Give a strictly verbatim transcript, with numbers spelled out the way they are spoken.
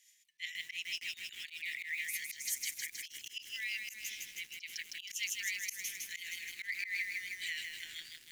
that may be going on in your area, such as different P E groups, maybe different music groups. I know in our area we have um,